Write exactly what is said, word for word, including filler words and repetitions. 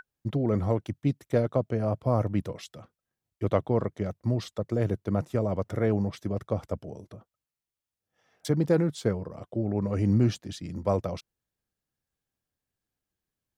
Tuulen halki pitkää kapeaa paarvitosta, jota korkeat mustat lehdettömät jalavat reunustivat kahta puolta. Se, mitä nyt seuraa, kuuluu noihin mystisiin valtaus